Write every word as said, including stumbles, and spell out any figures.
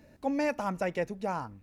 ก็แม่ตามใจแกทุกอย่าง